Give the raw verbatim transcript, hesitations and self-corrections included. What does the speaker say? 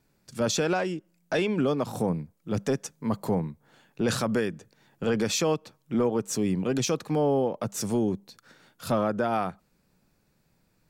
והשאלה היא, האם לא נכון לתת מקום, לכבד רגשות לא רצויים, רגשות כמו עצבות, חרדה,